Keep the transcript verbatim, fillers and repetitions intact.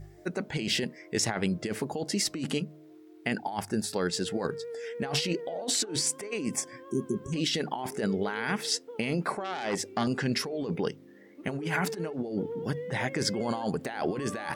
that the patient is having difficulty speaking and often slurs his words. Now, she also states that the patient often laughs and cries uncontrollably. And we have to know, well, what the heck is going on with that? What is that?